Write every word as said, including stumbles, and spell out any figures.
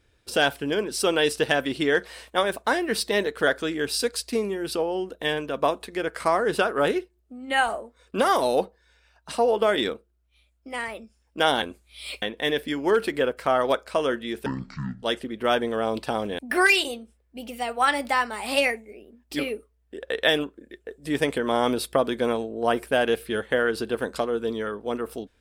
This afternoon. It's so nice to have you here. Now, if I understand it correctly, you're sixteen years old and about to get a car. Is that right? No. No? How old are you? Nine. Nine. And and if you were to get a car, what color do you think you'd like to be driving around town in? Green, because I want to dye my hair green, too. You, and do you think your mom is probably going to like that if your hair is a different color than your wonderful